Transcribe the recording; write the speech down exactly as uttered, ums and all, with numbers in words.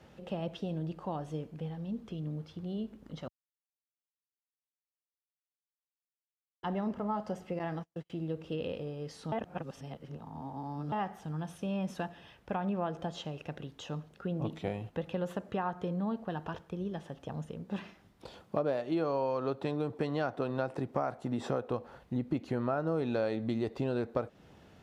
che è pieno di cose veramente inutili. Cioè, abbiamo provato a spiegare al nostro figlio che sono serio, non ha senso, eh, però ogni volta c'è il capriccio, quindi okay. Perché lo sappiate, noi quella parte lì la saltiamo sempre. Vabbè, io lo tengo impegnato in altri parchi, di solito gli picchio in mano il, il bigliettino del parco